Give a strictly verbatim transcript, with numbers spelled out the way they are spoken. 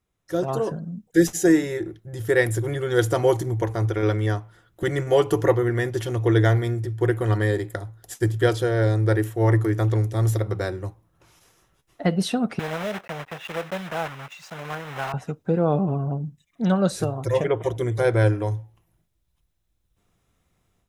Che No, se- altro, te sei di Firenze, quindi l'università è molto più importante della mia, quindi molto probabilmente c'hanno collegamenti pure con l'America. Se ti piace andare fuori così tanto lontano sarebbe bello. eh, diciamo che in America mi piacerebbe andare, non ci sono mai andato, però non lo Se so, trovi cioè, l'opportunità è bello.